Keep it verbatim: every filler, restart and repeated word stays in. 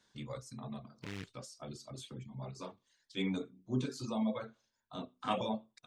lieber als den anderen. Also das alles, alles völlig normale Sachen. Deswegen eine gute Zusammenarbeit. Aber